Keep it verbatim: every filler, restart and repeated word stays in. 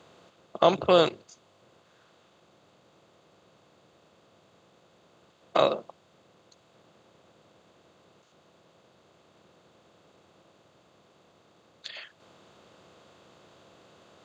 I'm putting. Uh,